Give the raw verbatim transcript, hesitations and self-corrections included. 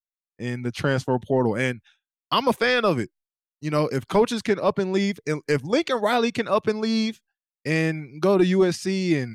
in the transfer portal. And I'm a fan of it. You know, if coaches can up and leave, if Lincoln Riley can up and leave and go to U S C and